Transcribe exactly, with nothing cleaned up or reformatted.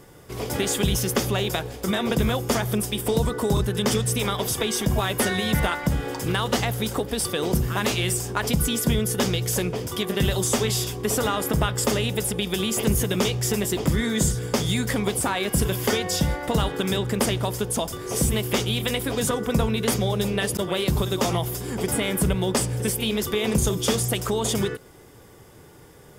This releases the flavour. Remember the milk preference before recorded and judge the amount of space required to leave that. Now that every cup is filled, and it is, add your teaspoon to the mix and give it a little swish. This allows the bag's flavour to be released into the mix, and as it brews, you can retire to the fridge, pull out the milk and take off the top, sniff it. Even if it was opened only this morning, there's no way it could have gone off. Return to the mugs, the steam is burning, so just take caution with